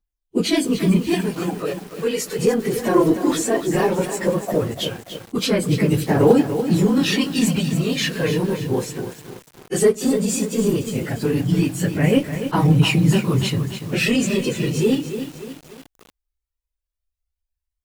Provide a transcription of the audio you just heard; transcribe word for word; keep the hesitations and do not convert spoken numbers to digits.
Участниками первой группы были студенты второго курса Гарвардского колледжа. Участниками второй – юноши из беднейших районов Бостона. За те десятилетия, которые длится проект, а он еще не закончен, жизнь этих людей